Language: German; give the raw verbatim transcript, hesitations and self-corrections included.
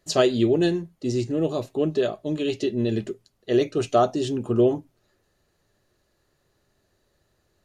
Zwei Ionen, die sich nur noch aufgrund der ungerichteten elektro- elektrostatischen Coulomb